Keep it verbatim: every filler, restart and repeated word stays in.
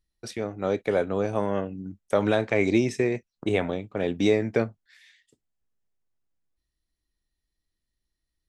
no ve que las nubes son, son blancas y grises y se mueven con el viento.